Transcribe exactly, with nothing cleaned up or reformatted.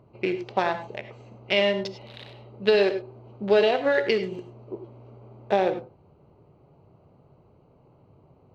these plastics. And the whatever is uh,